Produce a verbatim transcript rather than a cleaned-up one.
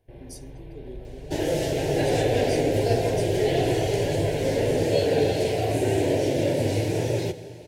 consentito di lavorare